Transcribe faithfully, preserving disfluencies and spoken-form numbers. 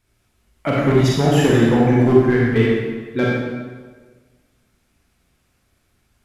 (Applaudissements sur les bancs du groupe U M P. La